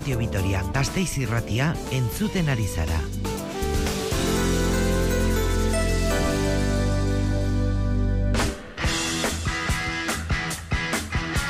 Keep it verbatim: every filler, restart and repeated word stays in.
Radio Vitoria, Gasteiz irratia, entzuten ari zara.